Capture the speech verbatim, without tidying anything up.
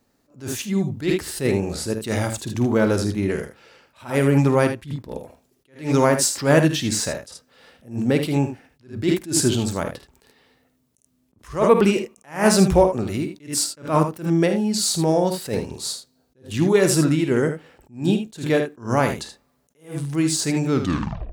the few big things that you have to do well as a leader. Hiring the right people, getting the right strategy set, and making the big decisions right. Probably as importantly, it's about the many small things that you as a leader need to get right every single day.